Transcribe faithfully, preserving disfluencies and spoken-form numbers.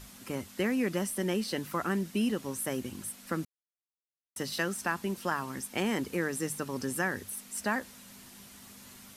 They're your destination for unbeatable savings, from to show-stopping flowers and irresistible desserts. Start